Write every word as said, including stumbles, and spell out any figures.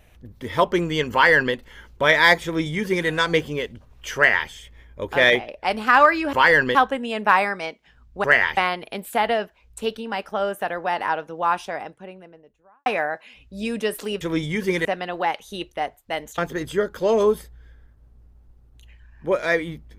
helping the environment by actually using it and not making it trash. Okay. okay. And how are you environment. helping the environment when, when instead of taking my clothes that are wet out of the washer and putting them in the dryer, you just leave actually using it them in a wet heap that's then. It's your clothes. What I.